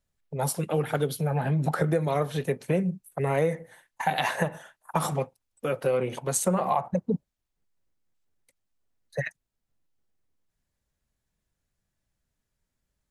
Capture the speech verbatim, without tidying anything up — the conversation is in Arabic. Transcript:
انا اصلا اول حاجه بسم الله الرحمن الرحيم بكره دي ما اعرفش كانت فين، فانا ايه ه- هخبط تواريخ، بس انا اعتقد.